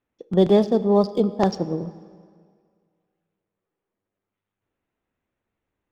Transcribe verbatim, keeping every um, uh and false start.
The desert was impassable.